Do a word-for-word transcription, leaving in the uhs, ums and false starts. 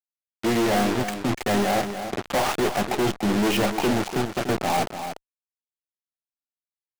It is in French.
il y a un Wikipedia est forfait à cause d'une légère commotion cérébrale.